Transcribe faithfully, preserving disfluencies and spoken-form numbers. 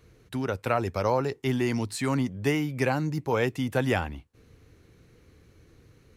tra le parole e le emozioni dei grandi poeti italiani.